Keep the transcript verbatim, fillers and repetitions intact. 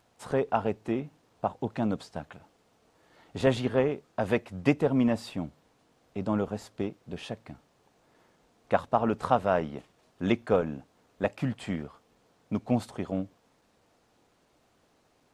serai arrêté par aucun obstacle. J'agirai avec détermination et dans le respect de chacun. Car par le travail, l'école, la culture, nous construirons